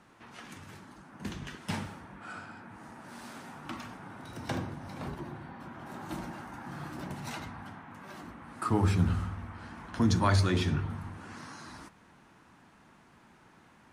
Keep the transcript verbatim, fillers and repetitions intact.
Caution. Point of isolation.